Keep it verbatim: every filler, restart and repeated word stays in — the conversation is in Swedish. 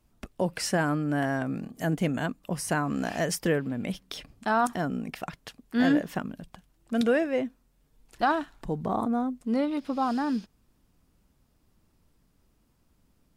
och sen eh, en timme och sen eh, strul med mick ja. en kvart mm. eller fem minuter. Men då är vi ja. på banan. Nu är vi på banan.